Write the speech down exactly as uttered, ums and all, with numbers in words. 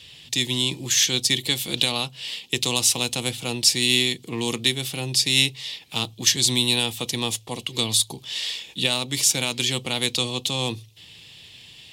v už církev dala. Je to La Saleta ve Francii, Lourdes ve Francii a už zmíněná Fatima v Portugalsku. Já bych se rád držel právě tohoto